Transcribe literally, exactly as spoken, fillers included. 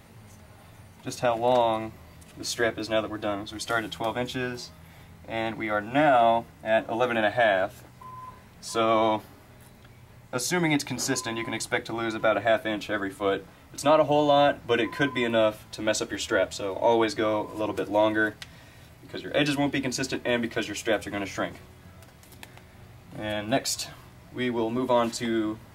just how long the strap is now that we're done. So we started at twelve inches and we are now at eleven and a half. So assuming it's consistent, you can expect to lose about a half inch every foot. It's not a whole lot, but it could be enough to mess up your strap, so always go a little bit longer because your edges won't be consistent and because your straps are going to shrink. And next we will move on to